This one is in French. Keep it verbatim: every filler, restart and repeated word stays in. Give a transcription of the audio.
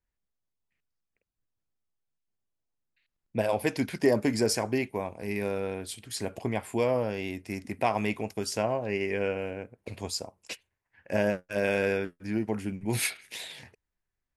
Bah, en fait, tout est un peu exacerbé, quoi. Et euh, surtout que c'est la première fois et t'es t'es pas armé contre ça et euh, contre ça. Euh, euh, désolé pour le jeu de mots.